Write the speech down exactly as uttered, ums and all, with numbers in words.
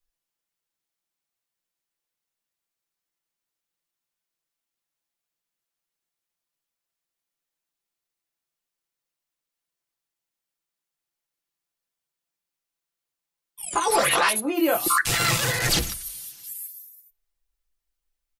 Powered by Video.